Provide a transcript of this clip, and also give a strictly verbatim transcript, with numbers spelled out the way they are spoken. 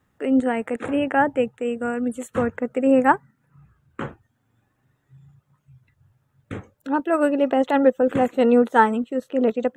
तो एंजॉय करते रहिएगा, देखते रहिएगा और मुझे सपोर्ट करते रहिएगा। आप लोगों के लिए best and beautiful collection new designing shoes के रिलेटेड